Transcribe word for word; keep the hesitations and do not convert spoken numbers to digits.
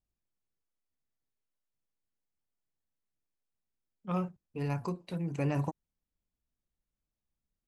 Ờ, vậy là có vậy là